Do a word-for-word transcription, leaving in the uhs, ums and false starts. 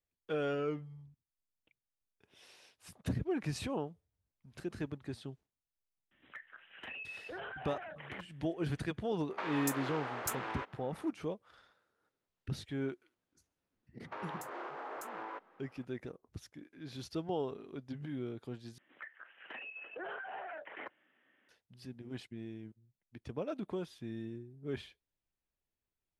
Euh, c'est une très bonne question, hein. Une très très bonne question. Bah, bon, je vais te répondre et les gens vont me prendre peut-être pour un fou, tu vois. Parce que, ok, d'accord. Parce que justement, au début, euh, quand je disais, je disais, mais wesh, mais, mais t'es malade ou quoi? C'est, wesh.